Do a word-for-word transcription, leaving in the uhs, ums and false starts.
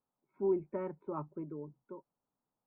Fu il terzo acquedotto.